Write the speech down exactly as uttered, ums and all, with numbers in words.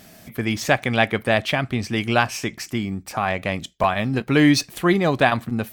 for the second leg of their Champions League last sixteen tie against Bayern. The Blues three nil down from the